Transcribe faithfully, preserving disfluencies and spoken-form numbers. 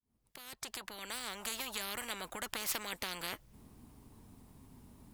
பார்ட்டிக்கு போனால் அங்கேயும் யாரும் நம்ம கூட பேச மாட்டாங்க.